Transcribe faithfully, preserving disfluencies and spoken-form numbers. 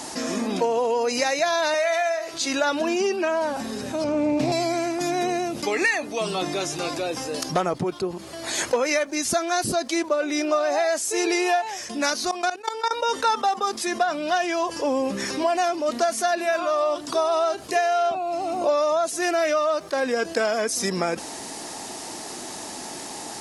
Oh yaya eh chilamwina. Pole bwanga gas na gas. Bana poto. Oye bisanga soki bolingo esilie nazonga nanga mboka baboti bangayo mwana motasali lokote o sina yo taliata simat.